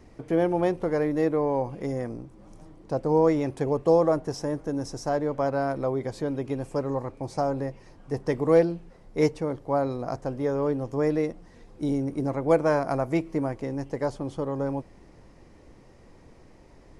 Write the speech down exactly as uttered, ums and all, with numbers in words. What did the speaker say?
En el primer momento, Carabineros eh, trató y entregó todos los antecedentes necesarios para la ubicación de quienes fueron los responsables de este cruel hecho, el cual hasta el día de hoy nos duele y, y nos recuerda a las víctimas, que en este caso nosotros lo hemos